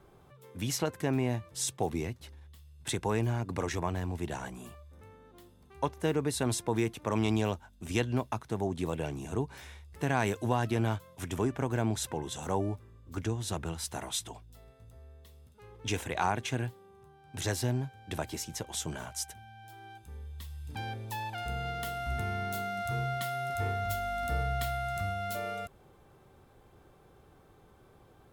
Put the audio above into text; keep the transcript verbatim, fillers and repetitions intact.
Výsledkem je zpověď, připojená k brožovanému vydání. Od té doby jsem zpověď proměnil v jednoaktovou divadelní hru, která je uváděna v dvojprogramu spolu s hrou Kdo zabil starostu. Jeffrey Archer, březen dva tisíce osmnáct.